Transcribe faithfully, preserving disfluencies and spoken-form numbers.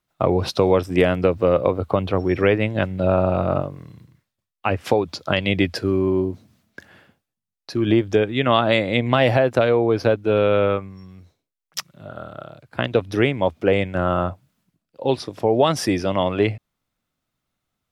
I was towards the end of a, of a contract with Reading, and um, I thought I needed to to leave the. You know, I, in my head, I always had the um, uh, kind of dream of playing uh, also for one season only.